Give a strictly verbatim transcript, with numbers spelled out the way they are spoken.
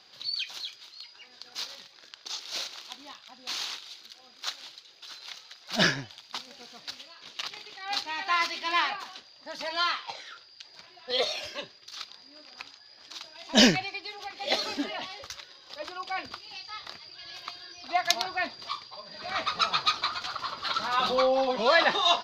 大的个啦，都是啦。Kajulukan, kajulukan, kajulukan. Dia kajulukan. Hoy.